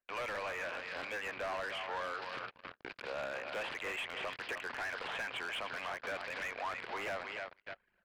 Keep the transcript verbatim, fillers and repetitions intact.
literally a, a million dollars for uh, investigation of some particular kind of a sensor or something like that they may want. We have, we have